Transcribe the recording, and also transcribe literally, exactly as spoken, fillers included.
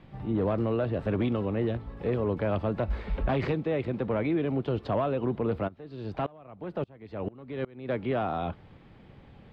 y llevárnoslas y hacer vino con ellas, ¿eh? O lo que haga falta. Hay gente, hay gente por aquí, vienen muchos chavales, grupos de franceses, está la barra puesta, o sea que si alguno quiere venir aquí a...